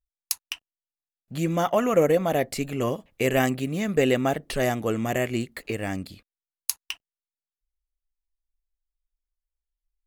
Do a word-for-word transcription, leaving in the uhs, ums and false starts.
Gima oluorore maratiglo e rangi nie mbele mar triangle maralik e rangi.